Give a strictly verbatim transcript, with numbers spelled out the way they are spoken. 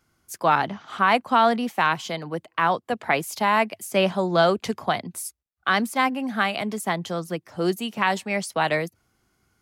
Squad, high quality fashion without the price tag. Say hello to Quince. I'm snagging high-end essentials like cozy cashmere sweaters,